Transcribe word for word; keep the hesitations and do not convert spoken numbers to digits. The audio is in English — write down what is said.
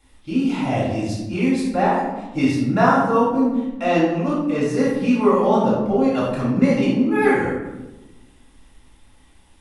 He had his ears back, his mouth open, and looked as if he were on the point of committing murder.